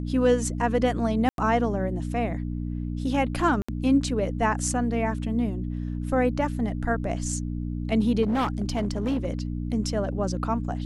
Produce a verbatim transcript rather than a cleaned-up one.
He was evidently no idler in the fair. He had come into it that Sunday afternoon for a definite purpose, and he did not intend to leave it until it was accomplished.